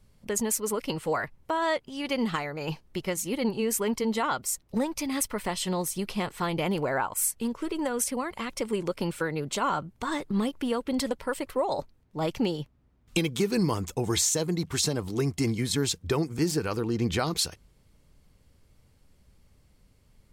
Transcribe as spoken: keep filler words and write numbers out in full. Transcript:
business was looking for. But you didn't hire me because you didn't use LinkedIn Jobs. LinkedIn has professionals you can't find anywhere else, including those who aren't actively looking for a new job, but might be open to the perfect role, like me. In a given month, over seventy percent of LinkedIn users don't visit other leading job sites.